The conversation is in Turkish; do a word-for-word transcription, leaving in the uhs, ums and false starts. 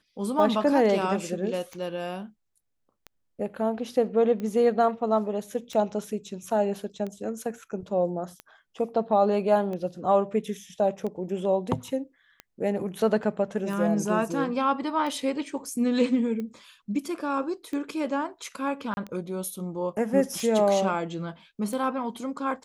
O zaman Başka bakak nereye ya şu gidebiliriz? biletlere. Ya kanka işte böyle vizeyirden falan böyle sırt çantası için sadece sırt çantası alırsak sıkıntı olmaz. Çok da pahalıya gelmiyor zaten. Avrupa içi uçuşlar çok ucuz olduğu için yani ucuza da kapatırız Yani yani zaten geziyi. ya bir de ben şeyde çok sinirleniyorum. Bir tek abi Türkiye'den çıkarken ödüyorsun bu yurt Evet dışı çıkış ya. harcını. Mesela ben oturum kartı